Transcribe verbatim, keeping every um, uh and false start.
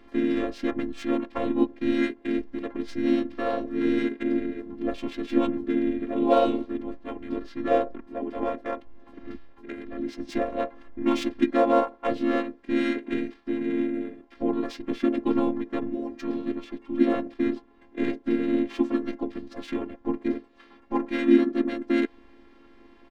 eh, hacía mención a algo que este, la presidenta de eh, la Asociación de Graduados de nuestra universidad, Laura Vaca, eh, la licenciada, nos explicaba ayer que este, por la situación económica muchos de los estudiantes este, sufren descompensaciones. ¿Por qué? Porque evidentemente